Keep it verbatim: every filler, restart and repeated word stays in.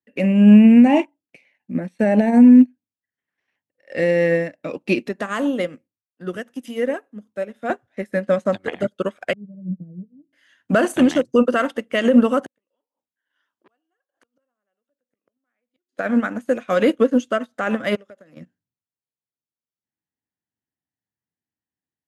إنّك مثلًا آآ أوكي، تتعلّم لغات كتيرة مختلفة، بحيث إن أنت مثلًا تقدر تمام. تروح أي بلد أنت عايزها، بس مش تمام. هتكون بتعرف تتكلّم لغتك تتعامل مع الناس اللي حواليك، بس مش هتعرف تتعلّم أي لغة تانية.